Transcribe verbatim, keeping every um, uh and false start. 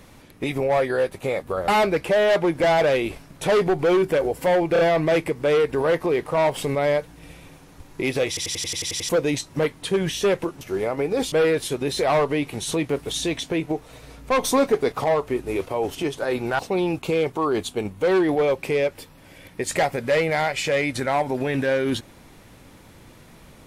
even while you're at the campground. Behind the cab, we've got a table booth that will fold down, make a bed. Directly across from that is a for these make two separate. I mean, this bed, so this R V can sleep up to six people. Folks, look at the carpet and the upholstery. Just a nice, clean camper. It's been very well kept. It's got the day-night shades in all the windows.